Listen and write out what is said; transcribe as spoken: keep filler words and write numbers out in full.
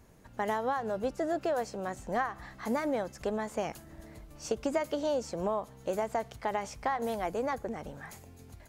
バラは伸び続けはしますが花芽をつけません。四季咲き品種も枝先からしか芽が出なくなります。